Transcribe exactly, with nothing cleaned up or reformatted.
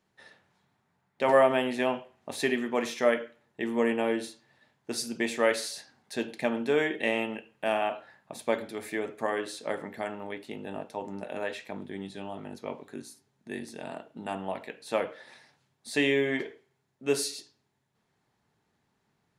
Don't worry, I'm New Zealand. I've set everybody straight. Everybody knows this is the best race to come and do, and uh, I've spoken to a few of the pros over in Kona on the weekend, and I told them that they should come and do New Zealand Ironman as well, because there's uh, none like it. So see you this